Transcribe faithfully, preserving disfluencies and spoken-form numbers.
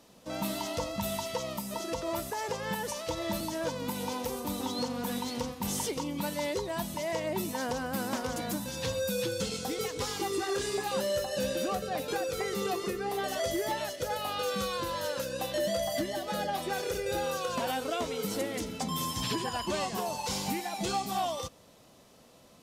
Recordarás que el amor sí vale la pena. Y las manos arriba, ¿dónde está el piso? Primera la fiesta. Y las manos arriba. Para Romy, che. Y la juega. Y la plomo.